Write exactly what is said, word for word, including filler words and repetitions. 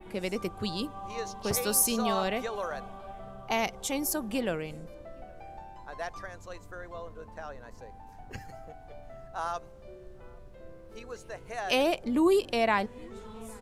che vedete qui, questo signore, è Chainsaw Gillerin. Uh, that translates very well into Italian, I say. um, he was the head. E lui era il